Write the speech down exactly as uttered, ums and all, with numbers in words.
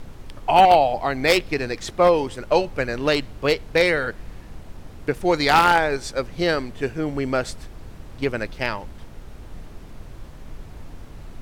all are naked and exposed and open and laid bare before the eyes of him to whom we must give an account.